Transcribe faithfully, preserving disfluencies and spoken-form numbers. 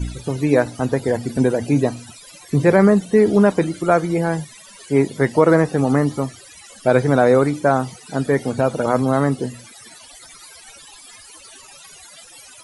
estos días antes que la quiten de taquilla. Sinceramente, una película vieja que recuerdo en este momento, para ver si me la veo ahorita antes de comenzar a trabajar nuevamente.